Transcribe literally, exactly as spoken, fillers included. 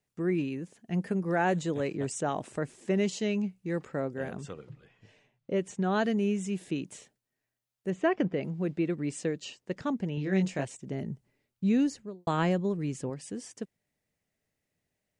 breathe, and congratulate yourself for finishing your program. Absolutely. It's not an easy feat. The second thing would be to research the company you're interested in. Use reliable resources to